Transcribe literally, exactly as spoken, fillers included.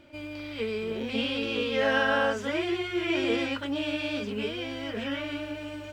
язык не держи.